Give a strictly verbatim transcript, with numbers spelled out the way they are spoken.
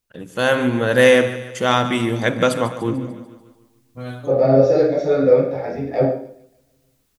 يعني فاهم، راب شعبي، بحب اسمع كله. طب انا بسألك مثلا لو انت حزين قوي